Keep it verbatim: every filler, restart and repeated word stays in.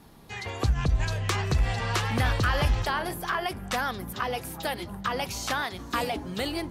Now I like dollars, I like diamonds, I like stunning, I like shining, I like million